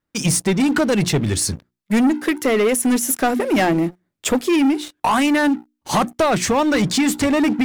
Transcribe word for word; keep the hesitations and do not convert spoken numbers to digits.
İstediğin kadar içebilirsin. Günlük kırk T L'ye sınırsız kahve mi yani? Çok iyiymiş. Aynen. Hatta şu anda iki yüz T L'lik bir